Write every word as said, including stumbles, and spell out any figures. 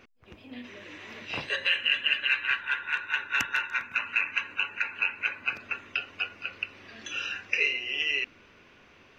อยู่ที่นั่นเลย